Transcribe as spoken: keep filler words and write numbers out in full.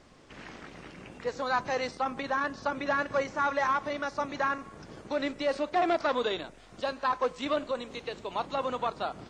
त्यसो हुँदाखेरि संविधान संविधानको हिसाबले आफैमा संविधानको निम्ति यसको केही मतलब हुँदैन। जनताको जीवनको निम्ति त्यसको मतलब हुनुपर्छ।